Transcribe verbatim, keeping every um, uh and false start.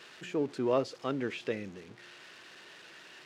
Crucial to us understanding